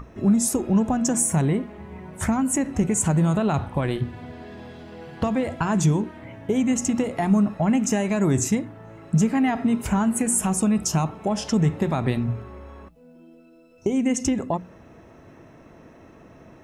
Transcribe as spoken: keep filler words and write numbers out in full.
উনিশশো উনপঞ্চাশ সালে ফ্রান্সের থেকে স্বাধীনতা লাভ করে। তবে আজও এই দেশটিতে এমন অনেক জায়গা রয়েছে যেখানে আপনি ফ্রান্সের শাসনের ছাপ স্পষ্ট দেখতে পাবেন। এই দেশটির